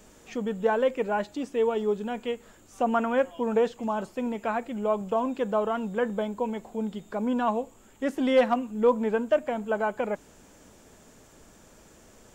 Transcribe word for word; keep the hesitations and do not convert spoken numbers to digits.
विश्वविद्यालय के राष्ट्रीय सेवा योजना के समन्वयक पूर्णेश कुमार सिंह ने कहा कि लॉकडाउन के दौरान ब्लड बैंकों में खून की कमी ना हो, इसलिए हम लोग निरंतर कैंप लगाकर रख